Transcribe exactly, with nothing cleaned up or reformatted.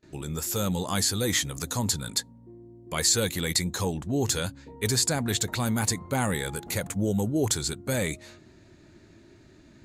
in the thermal isolation of the continent. By circulating cold water, it established a climatic barrier that kept warmer waters at bay,